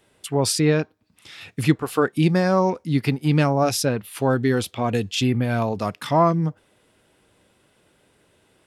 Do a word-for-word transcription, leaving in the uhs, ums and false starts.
we'll see it. If you prefer email, you can email us at four beers pod at gmail dot com.